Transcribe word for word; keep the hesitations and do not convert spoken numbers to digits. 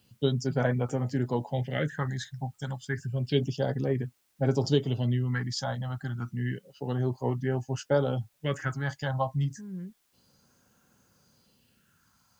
punt te zijn dat er natuurlijk ook gewoon vooruitgang is geboekt ten opzichte van twintig jaar geleden. Met het ontwikkelen van nieuwe medicijnen. We kunnen dat nu voor een heel groot deel voorspellen wat gaat werken en wat niet. Mm-hmm.